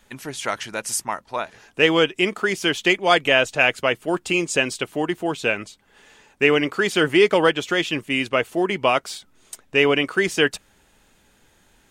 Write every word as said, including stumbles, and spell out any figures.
infrastructure, that's a smart play. They would increase their statewide gas tax by fourteen cents to forty-four cents. They would increase their vehicle registration fees by forty bucks. They would increase their t-